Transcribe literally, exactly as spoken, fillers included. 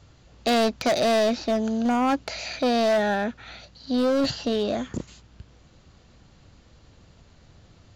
It is not here, you see.